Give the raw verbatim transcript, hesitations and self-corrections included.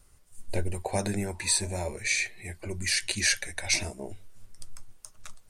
"Tak dokładnie opisywałeś, jak lubisz kiszkę kaszaną."